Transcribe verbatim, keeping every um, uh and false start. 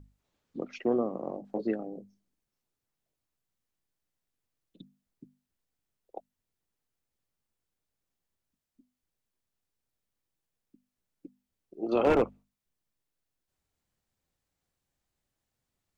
برشلونة فظيعة يعني. ظاهرة.